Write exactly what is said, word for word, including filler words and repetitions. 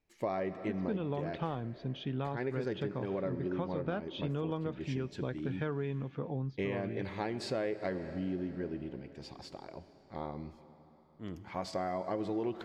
in it's my been a long deck, time since she last read Chekhov, and because of that, my, she my no longer feels like be. the heroine of her own story. And in hindsight, I really, really need to make this hostile. Um, mm. Hostile. I was a little